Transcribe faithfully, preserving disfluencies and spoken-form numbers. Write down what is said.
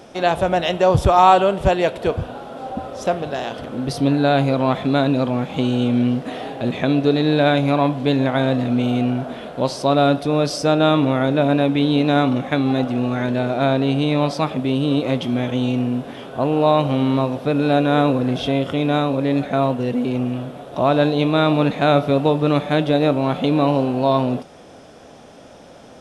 فمن عنده سؤال فليكتب. سم الله يا أخي. بسم الله الرحمن الرحيم. الحمد لله رب العالمين، والصلاة والسلام على نبينا محمد وعلى آله وصحبه أجمعين. اللهم اغفر لنا ولشيخنا وللحاضرين. قال الإمام الحافظ ابن حجر رحمه الله